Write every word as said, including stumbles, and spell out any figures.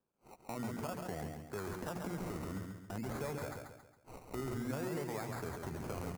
On the platform, there is captain food and a shelter. There is no level access to the tunnel.